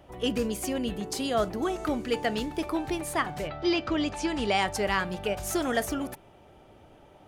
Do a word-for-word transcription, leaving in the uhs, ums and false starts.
ed emissioni di C O due completamente compensate. Le collezioni Lea Ceramiche sono la soluzione